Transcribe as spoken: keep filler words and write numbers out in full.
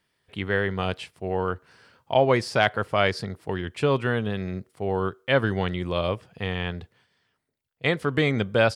Thank you very much for always sacrificing for your children and for everyone you love, and and for being the best